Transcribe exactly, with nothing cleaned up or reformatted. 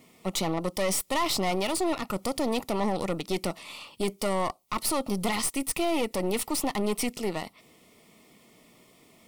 očiam, lebo to je strašné. Ja nerozumiem, ako toto niekto mohol urobiť. Je to, je to absolútne drastické, je to nevkusné a necitlivé.